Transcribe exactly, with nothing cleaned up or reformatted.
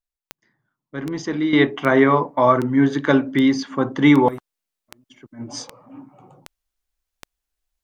Vermicelli, a trio or musical piece for three voices or instruments.